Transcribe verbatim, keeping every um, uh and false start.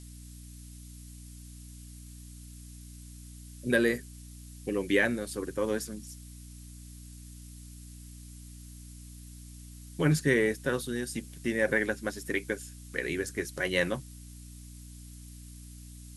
Ándale, colombianos, sobre todo esos. Bueno, es que Estados Unidos sí tiene reglas más estrictas, pero ahí ves que España no.